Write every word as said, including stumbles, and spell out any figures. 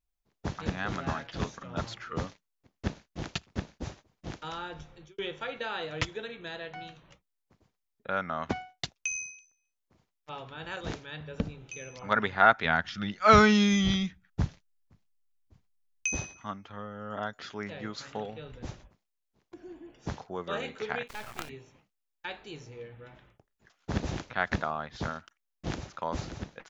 I Take am annoyed too, bro. strong. That's true. Uh, Jury, if I die, are you gonna be mad at me? Yeah, no. Oh, man has like man doesn't even care about. I'm gonna be happy actually. Ay! Hunter actually yeah, useful. Quivering oh, hey, cacti. Cacti is here, bro. Cacti, sir. It's called. It's